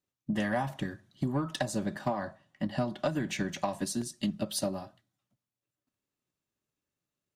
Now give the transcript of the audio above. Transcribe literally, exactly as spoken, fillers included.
Thereafter, he worked as a vicar and held other church offices in Uppsala.